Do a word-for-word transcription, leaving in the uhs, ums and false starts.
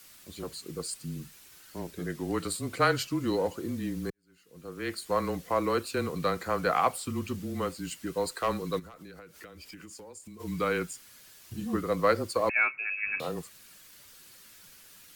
Also ich habe es über Steam okay. mir geholt. Das ist ein kleines Studio, auch Indie-mäßig unterwegs, waren nur ein paar Leutchen und dann kam der absolute Boom, als dieses Spiel rauskam und dann hatten die halt gar nicht die Ressourcen, um da jetzt equal dran weiterzuarbeiten. Ja.